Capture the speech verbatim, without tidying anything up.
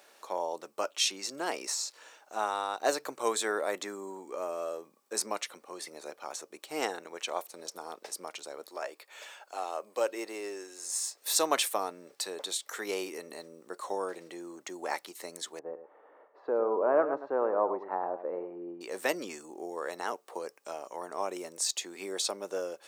called But She's Nice. Uh, as a composer, I do uh, as much composing as I possibly can, which often is not as much as I would like. Uh, but it is so much fun to just create and, and record and do, do wacky things with it. So I don't necessarily always have a, a venue or an output uh, or an audience to hear some of the